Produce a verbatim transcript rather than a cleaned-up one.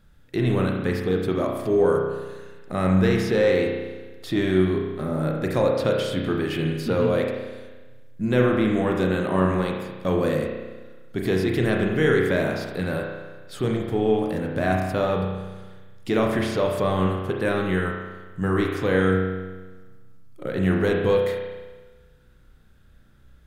Anyone basically up to about four, um, they say to, uh, they call it touch supervision. So mm-hmm. like never be more than an arm length away, because it can happen very fast in a swimming pool, in a bathtub. Get off your cell phone, put down your Marie Claire and your Red Book.